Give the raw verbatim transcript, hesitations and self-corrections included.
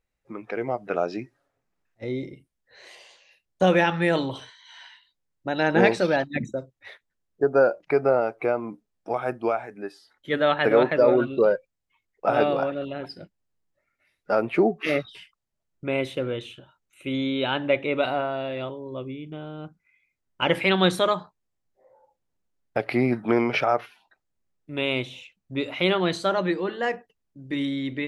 من كريم عبد العزيز. حقيقي. طب يا عم يلا، ما انا انا هكسب ماشي. يعني هكسب. كده كده كام؟ واحد واحد لسه. كده انت واحد جاوبت واحد وانا اول ال... سؤال. واحد اه واحد. وانا اللي هسأل. هنشوف. ماشي. ماشي يا باشا، في عندك ايه بقى؟ يلا بينا. عارف حين ميسرة؟ اكيد، مين مش عارف؟ ماشي. بي... حين ميسرة بيقول لك بي...